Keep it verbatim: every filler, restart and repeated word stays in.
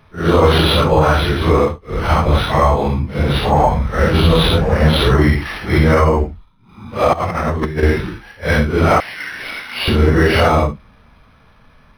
Resolve is simple answer to a complex problem, and it's wrong, right? There's no simple answer. We, we know, uh, we did, and uh, she did a great job.